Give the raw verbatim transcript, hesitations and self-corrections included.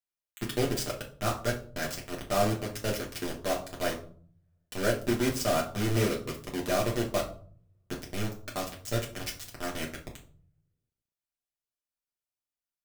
She told us of it, not recognizing what a valuable treasure she had brought to light. Directly we saw it, we knew it was the redoubtable button that the name caused such interest in our neighborhood.